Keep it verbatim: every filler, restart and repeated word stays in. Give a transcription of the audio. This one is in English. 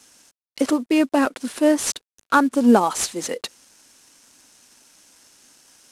It'll be about the first and the last visit.